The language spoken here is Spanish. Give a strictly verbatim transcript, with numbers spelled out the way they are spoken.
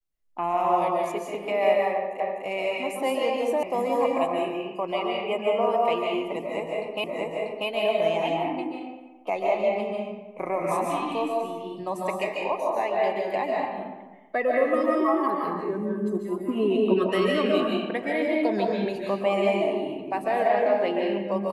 Ah, bueno, sí, sí que, eh, no sé, y entonces todos días aprendí con él viéndolo de que hay diferentes géneros de anime, que hay animes románticos y no sé qué cosa, y yo dije, ay, no. Pero no me ha llamado la atención mucho. Casi, como te digo, mi, prefiero ir con mis, mis comedias y pasar el rato y reírme un poco.